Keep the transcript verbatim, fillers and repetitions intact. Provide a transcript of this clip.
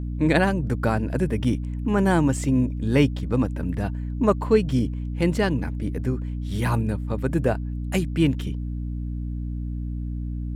ꯉꯔꯥꯡ ꯗꯨꯀꯥꯟ ꯑꯗꯨꯗꯒꯤ ꯃꯅꯥ-ꯃꯁꯤꯡ ꯂꯩꯈꯤꯕ ꯃꯇꯝꯗ ꯃꯈꯣꯏꯒꯤ ꯍꯦꯟꯖꯥꯡ ꯅꯥꯄꯤ ꯑꯗꯨ ꯌꯥꯝꯅ ꯐꯕꯗꯨꯗ ꯑꯩ ꯄꯦꯟꯈꯤ꯫